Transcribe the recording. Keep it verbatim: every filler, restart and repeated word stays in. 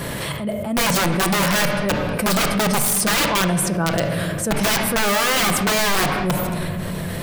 and energy, because you have to, because you have to be just so honest about it. So Kat, for us, we're like with